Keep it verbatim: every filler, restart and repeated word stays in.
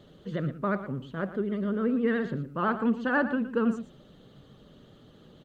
J'aime pas comme ça, tout, il y a comme ça, tout, comme ça.